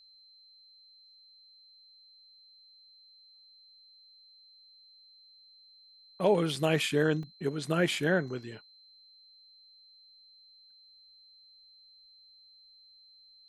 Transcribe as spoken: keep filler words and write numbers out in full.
Oh, it was nice sharing. It was nice sharing with you.